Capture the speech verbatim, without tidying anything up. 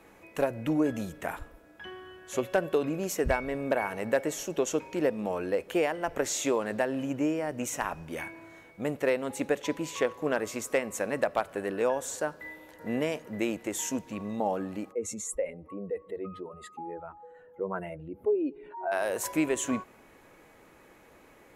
tra due dita, soltanto divise da membrane e da tessuto sottile e molle che alla pressione dà l'idea di sabbia, mentre non si percepisce alcuna resistenza né da parte delle ossa né dei tessuti molli esistenti in dette regioni, scriveva Romanelli. Poi eh, scrive sui